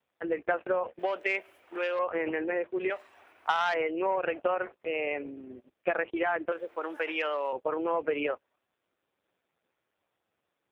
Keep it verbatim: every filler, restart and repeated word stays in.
del claustro vote luego en el mes de julio a el nuevo rector eh, que regirá entonces por un periodo, por un nuevo periodo.